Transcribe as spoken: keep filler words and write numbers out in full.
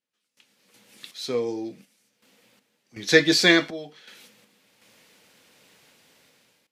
So you take your sample,